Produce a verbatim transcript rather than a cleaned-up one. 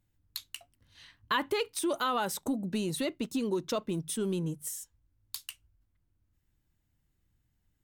I take two hours cook beans wey pikin go chop in two minutes.